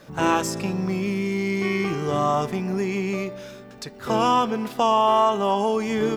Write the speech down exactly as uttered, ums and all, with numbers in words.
asking me lovingly to come and follow you.